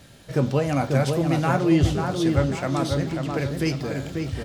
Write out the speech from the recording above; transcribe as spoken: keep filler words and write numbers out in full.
campanha lá atrás combinaram isso, você vai me chamar sempre de prefeito.